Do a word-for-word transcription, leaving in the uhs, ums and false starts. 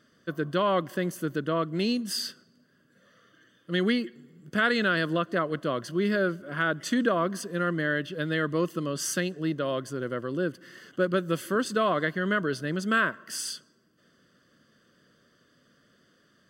that the dog thinks that the dog needs. I mean, we, Patty and I have lucked out with dogs. We have had two dogs in our marriage, and they are both the most saintly dogs that have ever lived. But but the first dog, I can remember, his name was Max.